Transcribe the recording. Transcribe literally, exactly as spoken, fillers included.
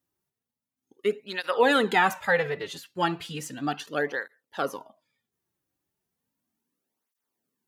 it, you know, the oil and gas part of it is just one piece in a much larger puzzle.